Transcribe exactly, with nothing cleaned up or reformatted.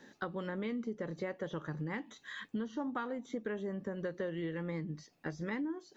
Abonaments i targetes o carnets no són vàlids si presenten deterioraments, esmenes